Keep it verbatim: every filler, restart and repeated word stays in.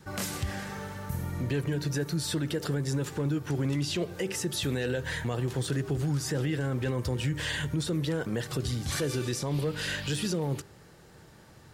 Bienvenue à toutes et à tous sur le quatre-vingt-dix-neuf point deux pour une émission exceptionnelle. Mario Poncelet pour vous servir, hein, bien entendu. Nous sommes bien mercredi treize décembre. Je suis en